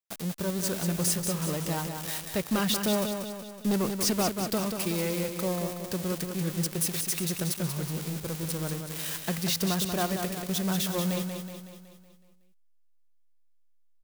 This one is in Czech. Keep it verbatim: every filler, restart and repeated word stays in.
improvizuje, anebo se to hledá. Tak máš to, nebo třeba u toho Kie, jako to bylo takový hodně specifický, že tam jsme hodně improvizovali. A když to máš právě tak, jako že máš volný